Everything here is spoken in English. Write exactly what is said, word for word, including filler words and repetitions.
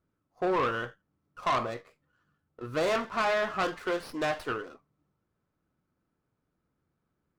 horror comic Vampire Huntress Neteru.